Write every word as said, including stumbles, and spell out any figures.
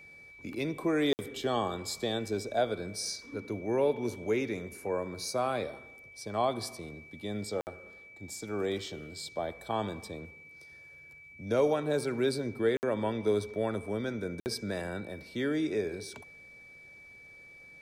The inquiry of John stands as evidence that the world was waiting for a Messiah. Saint Augustine begins our considerations by commenting, "No one has arisen greater among those born of women than this man, and here he is,